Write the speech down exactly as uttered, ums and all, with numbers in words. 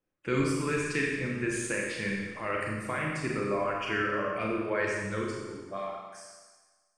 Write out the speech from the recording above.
Those listed in this section are confined to the larger or otherwise notable locks.